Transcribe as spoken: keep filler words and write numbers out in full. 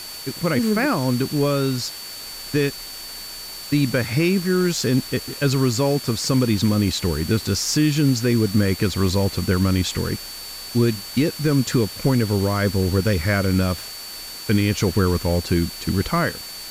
what I mm-hmm. found was that the behaviors and as a result of somebody's money story, those decisions they would make as a result of their money story would get them to a point of arrival where they had enough financial wherewithal to, to retire.